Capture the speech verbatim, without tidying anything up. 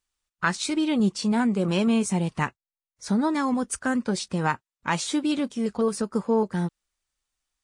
アッシュビルにちなんで命名された。その名を持つ艦としては、アッシュビル級高速砲艦。